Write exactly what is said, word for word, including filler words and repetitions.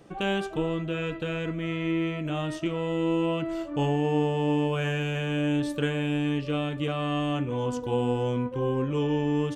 con determinación, oh estrella, guíanos con tu luz.